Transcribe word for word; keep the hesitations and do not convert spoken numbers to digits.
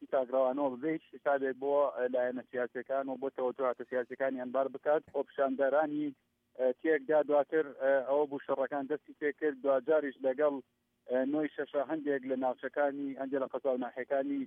کاکڕەوانەوە ببێت حسابێک بۆ لایەنە سیاسەکان و بۆ تەوەجوهاتە سیاسەکانیان بار بکات بۆ پیشاندەرانی تێکدا دواتر ئەوە بوو شەڕەکان دەستی پێکرد دوجاریش لەگەڵ نۆی شەشە هەندێک لە ناوچەکانی هەندێک لە قەزا و ناحیەکانی